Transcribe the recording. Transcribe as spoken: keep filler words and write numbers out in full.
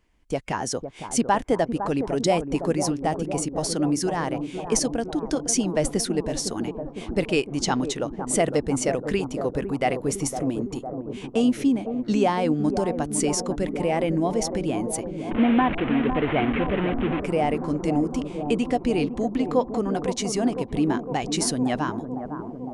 a caso. Si parte da piccoli progetti con risultati che si possono misurare e soprattutto si investe sulle persone, perché, diciamocelo, serve pensiero critico per guidare questi strumenti. E infine, l'I A è un motore pazzesco per creare nuove esperienze. Nel marketing, per esempio, permette di creare contenuti e di capire il pubblico con una precisione che prima, beh, ci sognavamo.